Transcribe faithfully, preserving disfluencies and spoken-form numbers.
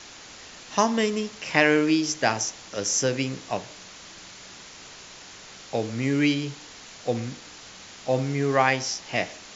How many calories does a serving of omuri, om, omurice have?